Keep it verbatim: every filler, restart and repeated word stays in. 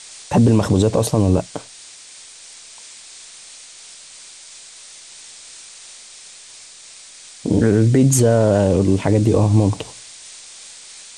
تحب المخبوزات اصلا ولا لا؟ البيتزا والحاجات دي اه ممكن.